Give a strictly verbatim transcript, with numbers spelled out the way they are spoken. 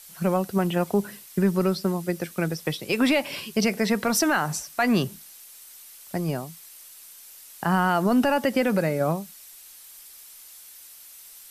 hroval tu manželku, kdyby v budoucnu mohl být trošku nebezpečný. Jakože je řekl, takže prosím vás, paní, paní jo. A on teda teď je dobrý, jo.